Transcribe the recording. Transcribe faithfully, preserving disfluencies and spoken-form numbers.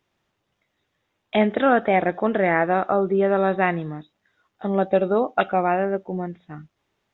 Entra la terra conreada el dia de les ànimes, en la tardor acabada de començar.